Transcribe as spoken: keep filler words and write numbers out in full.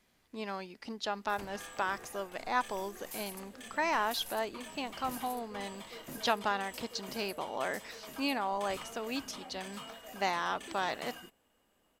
you know, you can jump on this box of apples and crash, but you can't come home and jump on our kitchen table, or, you know, like, so we teach him that, but it